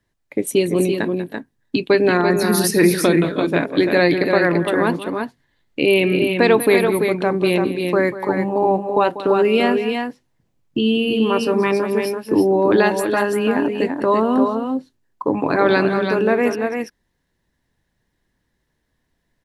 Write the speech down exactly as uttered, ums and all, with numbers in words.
que sí es que sí es bonita. bonita. Y pues Y nada, pues eso nada, eso sucedió, ¿no? O sucedió, sea, ¿no? O sea, literal hay que literal hay pagar que mucho pagar más. mucho más. Em, pero Em, fue el pero fue grupo el grupo también, también, fue fue como como cuatro cuatro días días y más y o más o menos menos estuvo la estuvo la estadía de estadía de todos, todos, como como hablando en hablando en dólares, dólares,